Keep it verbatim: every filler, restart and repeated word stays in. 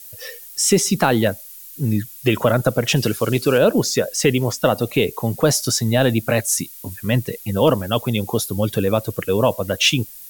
Se si taglia del quaranta per cento le forniture della Russia, si è dimostrato che con questo segnale di prezzi ovviamente enorme, no? Quindi un costo molto elevato per l'Europa, da cinque